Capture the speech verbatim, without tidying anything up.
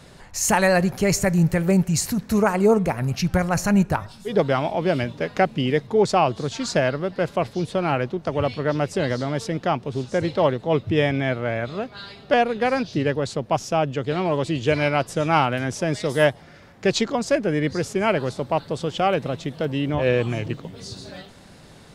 Sale la richiesta di interventi strutturali e organici per la sanità. Qui dobbiamo ovviamente capire cos'altro ci serve per far funzionare tutta quella programmazione che abbiamo messo in campo sul territorio col P N R R per garantire questo passaggio, chiamiamolo così, generazionale, nel senso che, che ci consente di ripristinare questo patto sociale tra cittadino e medico.